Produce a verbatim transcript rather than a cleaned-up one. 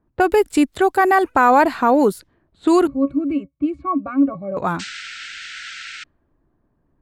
ᱛᱚᱵᱮ ᱪᱤᱛᱨᱚᱠᱟᱱᱟᱞ power house ᱥᱩᱨ ᱦᱩᱫᱽᱦᱩᱫᱤ ᱛᱤᱥᱦᱚᱸ ᱵᱟᱝ ᱨᱚᱦᱚᱲᱚᱜᱼᱟ ᱾